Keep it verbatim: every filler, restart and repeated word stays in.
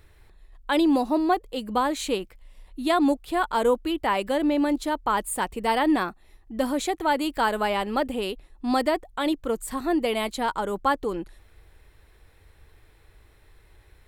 आणि मोहम्मद इक्बाल शेख या मुख्य आरोपी टायगर मेमनच्या पाच साथीदारांना दहशतवादी कारवायांमध्ये मदत आणि प्रोत्साहन देण्याच्या आरोपातून